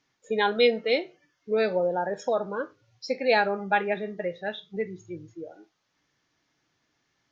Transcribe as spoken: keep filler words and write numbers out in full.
Finalmente, luego de la reforma, se crearon varias empresas de distribución.